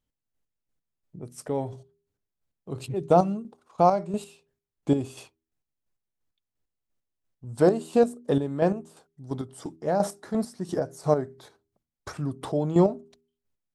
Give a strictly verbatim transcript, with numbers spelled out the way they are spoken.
Let's go. Okay, dann frage ich dich. Welches Element wurde zuerst künstlich erzeugt? Plutonium,